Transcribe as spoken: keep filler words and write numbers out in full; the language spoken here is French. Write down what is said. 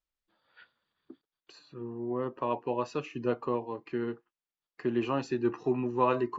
Ouais, par rapport à ça, je suis d'accord euh, que, que les gens essaient de promouvoir l'éco